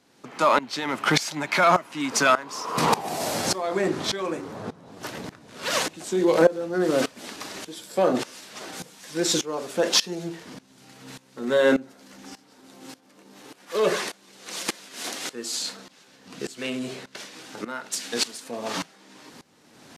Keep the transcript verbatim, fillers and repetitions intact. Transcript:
Dot and Jim have christened the car a few times. So I win, surely. You can see what I had done anyway. Just fun. This is rather fetching. And then... Ugh, this is me. And that is as far